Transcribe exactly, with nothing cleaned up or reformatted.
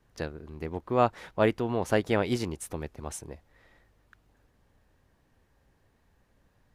ちゃうんで、僕は割ともう最近は維持に努めてますね。